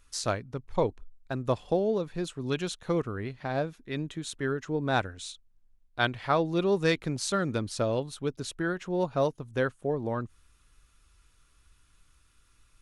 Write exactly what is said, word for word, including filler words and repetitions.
cite the Pope and the whole of his religious coterie have into spiritual matters, and how little they concern themselves with the spiritual health of their forlorn